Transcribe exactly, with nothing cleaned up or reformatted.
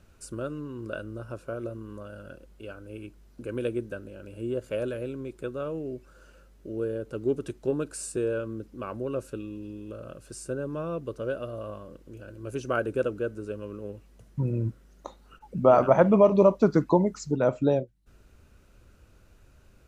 اسمان لانها فعلا آه، يعني جميلة جدا. يعني هي خيال علمي كده و... وتجربة الكوميكس آه، مت- معمولة في ال... في السينما بطريقة يعني ما فيش بعد كده بجد زي ما بنقول. مم. ب- بحب يعني برضو ربطة الكوميكس بالافلام.